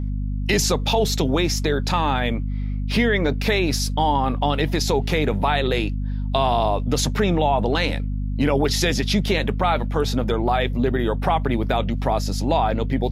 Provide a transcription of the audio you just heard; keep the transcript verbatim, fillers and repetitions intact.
is supposed to waste their time hearing a case on, on if it's okay to violate uh, the supreme law of the land, you know, which says that you can't deprive a person of their life, liberty, or property without due process of law. I know people